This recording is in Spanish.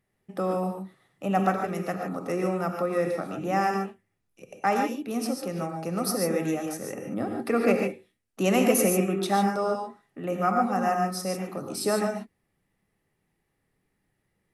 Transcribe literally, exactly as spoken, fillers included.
en la parte mental, como te digo, un apoyo del familiar. eh, Ahí pienso que no, que no se debería acceder, ¿no? Creo que tienen que seguir luchando, les vamos a dar, no sé, las condiciones